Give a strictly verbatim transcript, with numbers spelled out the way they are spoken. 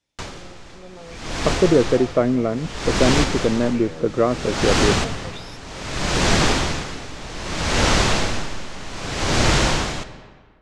After their satisfying lunch, the family took a nap with the grass as their bed.